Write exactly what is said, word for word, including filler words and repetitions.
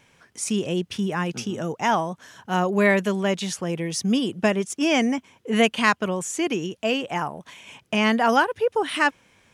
C A P I T O L, uh, where the legislators meet. But it's in the capital city, A L. And a lot of people have